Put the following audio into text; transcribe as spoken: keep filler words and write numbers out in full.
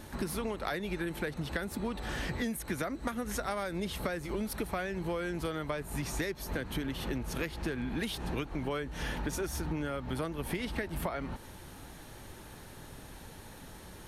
gesungen und einige dann vielleicht nicht ganz so gut. Insgesamt machen sie es aber nicht, weil sie uns gefallen wollen, sondern weil sie sich selbst natürlich ins rechte Licht rücken wollen. Das ist eine besondere Fähigkeit, die vor allem